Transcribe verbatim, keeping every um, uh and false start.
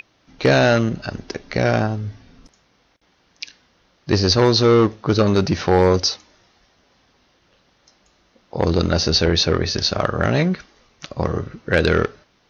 can and the can. This is also good on the default. All the necessary services are running, or rather